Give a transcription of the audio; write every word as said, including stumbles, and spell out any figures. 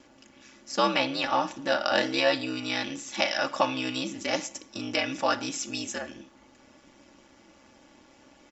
So many of the earlier unions had a communist zest in them for this reason.